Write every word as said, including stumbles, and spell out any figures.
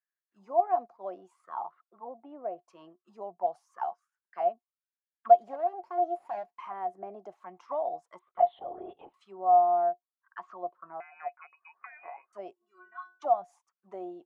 your employee self will be rating your boss self, okay? But your employee self has many different roles, especially if you are a solopreneur. So you're not just the